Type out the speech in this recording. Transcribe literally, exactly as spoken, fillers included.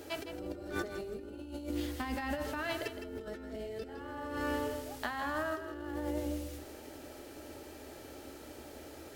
I gotta find what they like.